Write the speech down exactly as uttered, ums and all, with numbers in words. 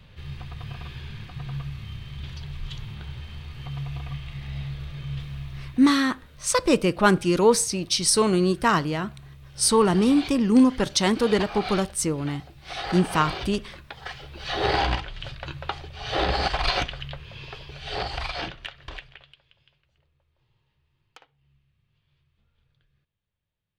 Ma sapete quanti rossi ci sono in Italia? Solamente l'uno per cento della popolazione. Infatti,